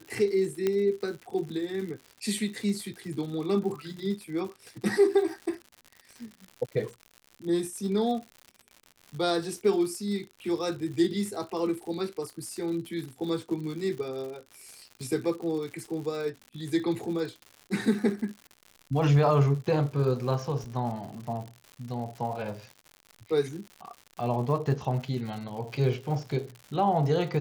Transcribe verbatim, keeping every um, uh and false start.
très aisé, pas de problème. Si je suis triste, je suis triste dans mon Lamborghini, tu vois. Ok. Mais sinon, bah, j'espère aussi qu'il y aura des délices à part le fromage, parce que si on utilise le fromage comme monnaie, bah, je sais pas qu'on- qu'est-ce qu'on va utiliser comme fromage. Moi, je vais ajouter un peu de la sauce dans, dans, dans ton rêve. Vas-y. Alors, toi, t'es tranquille maintenant. Ok, je pense que là, on dirait que